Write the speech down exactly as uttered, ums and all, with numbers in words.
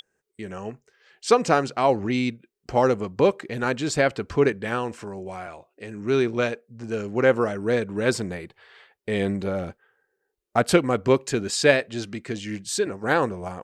you know? Sometimes I'll read part of a book and I just have to put it down for a while and really let the whatever I read resonate. And uh, I took my book to the set just because you're sitting around a lot